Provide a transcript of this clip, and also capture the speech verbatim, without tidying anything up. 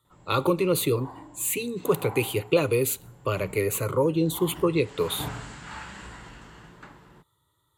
A continuación, cinco estrategias claves para que desarrollen sus proyectos.